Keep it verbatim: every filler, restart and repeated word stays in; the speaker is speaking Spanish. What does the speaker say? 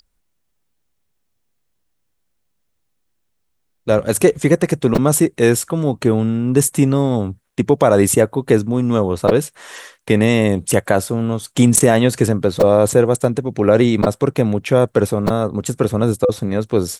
Claro, es que fíjate que Tulum sí es como que un destino tipo paradisiaco que es muy nuevo, ¿sabes? Tiene, si acaso, unos quince años que se empezó a hacer bastante popular y más porque muchas personas, muchas personas de Estados Unidos pues